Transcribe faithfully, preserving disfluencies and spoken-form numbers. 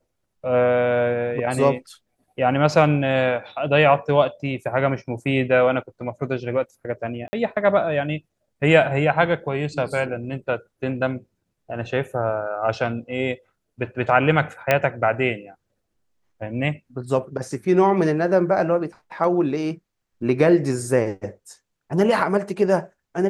آه يعني بالظبط. يعني مثلا آه، ضيعت وقتي في حاجه مش مفيده، وانا كنت المفروض اشغل وقتي في حاجه تانية، اي حاجه بقى يعني. هي هي حاجه كويسه فعلا ان انت تندم. انا شايفها عشان ايه؟ بت بتعلمك في حياتك بعدين يعني. فاهمني؟ بالظبط، بس في نوع من الندم بقى اللي هو بيتحول لايه؟ لجلد الذات. انا ليه عملت كده؟ انا